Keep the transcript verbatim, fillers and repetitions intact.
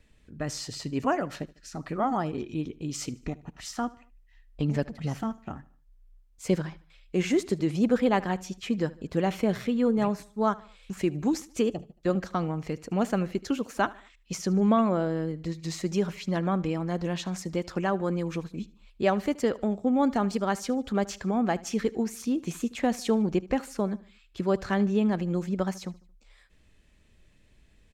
bah, se, se dévoile, en fait, tout simplement. Et, et, et c'est beaucoup plus simple. Exactement. Plus simple. C'est vrai. Et juste de vibrer la gratitude et de la faire rayonner en soi, nous fait booster d'un cran, en fait. Moi, ça me fait toujours ça. Et ce moment euh, de, de se dire, finalement, ben, on a de la chance d'être là où on est aujourd'hui. Et en fait, on remonte en vibration, automatiquement, on va attirer aussi des situations ou des personnes qui vont être en lien avec nos vibrations.